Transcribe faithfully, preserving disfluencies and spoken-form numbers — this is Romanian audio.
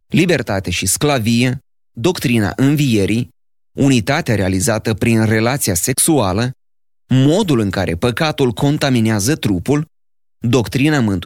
libertate și sclavie, doctrina învierii, unitatea realizată prin relația sexuală, modul în care păcatul contaminează trupul, doctrina